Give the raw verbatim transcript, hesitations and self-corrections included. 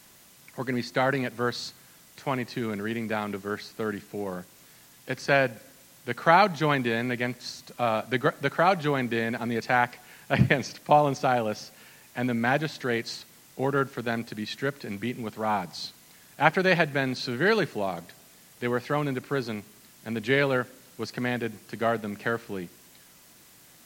We're going to be starting at verse twenty-two and reading down to verse thirty-four. It said, the crowd joined in against uh, the the crowd joined in on the attack against Paul and Silas, and the magistrates ordered for them to be stripped and beaten with rods. After they had been severely flogged, they were thrown into prison, and the jailer was commanded to guard them carefully.